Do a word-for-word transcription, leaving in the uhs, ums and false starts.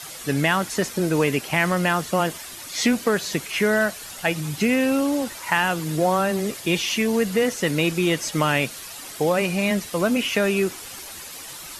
the mount system, the way the camera mounts on, super secure. I do have one issue with this, and maybe it's my boy hands, but let me show you.